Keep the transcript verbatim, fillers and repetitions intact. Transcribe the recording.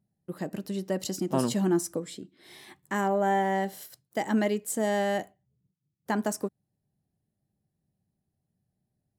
jednoduché, protože to je přesně to, ano. z čeho nás zkouší. Ale v té Americe tam ta zkouška